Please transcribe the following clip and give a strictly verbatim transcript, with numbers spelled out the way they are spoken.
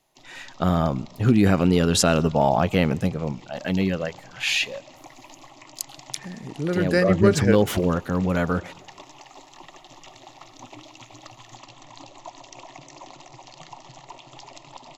Um, who do you have on the other side of the ball? I can't even think of them. I, I know you had like oh, shit. Little Danny Woodhead. Will Fork or whatever.